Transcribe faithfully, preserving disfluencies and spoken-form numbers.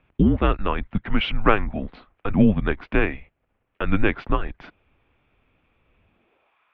All that night the commission wrangled, and all the next day, and the next night.